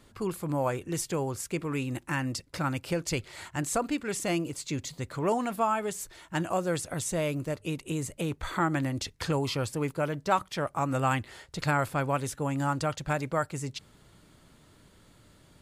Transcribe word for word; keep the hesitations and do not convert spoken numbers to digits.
Poolfermoy, Listowel, Skibbereen and Clonakilty. And some people are saying it's due to the coronavirus and others are saying that it is a permanent closure. So we've got a doctor on the line to clarify what is going on. Doctor Paddy Burke is a